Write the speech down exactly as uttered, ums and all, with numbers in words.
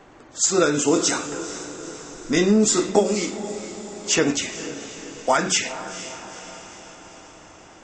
诗人所讲的，您是公益、清洁、完全。